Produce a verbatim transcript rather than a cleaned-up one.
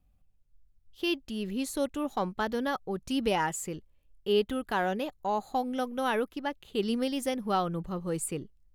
সেই টিভি শ্ব'টোৰ সম্পাদনা অতি বেয়া আছিল। এইটোৰ কাৰণে অসংলগ্ন আৰু কিবা খেলিমেলি যেন হোৱা অনুভৱ হৈছিল।